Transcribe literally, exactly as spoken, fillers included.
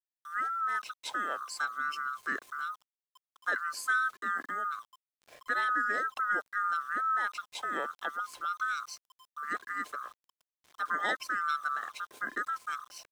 I've